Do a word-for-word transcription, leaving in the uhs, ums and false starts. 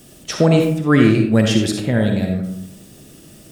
twenty-three when she was carrying him,